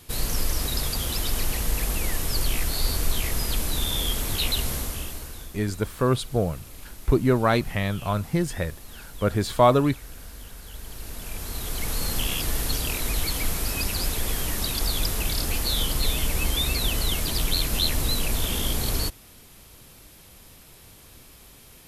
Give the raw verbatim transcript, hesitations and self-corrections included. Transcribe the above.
is the firstborn. Put your right hand on his head. But his father re-